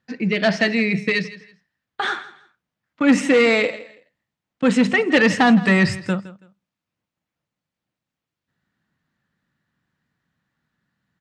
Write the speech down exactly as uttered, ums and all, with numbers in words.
y llegas allí y dices, ah, pues, eh, pues está interesante esto.